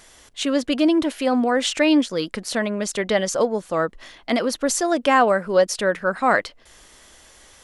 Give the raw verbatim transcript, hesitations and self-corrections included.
She was beginning to feel more strangely concerning Mister Dennis Oglethorpe, and it was Priscilla Gower who had stirred her heart.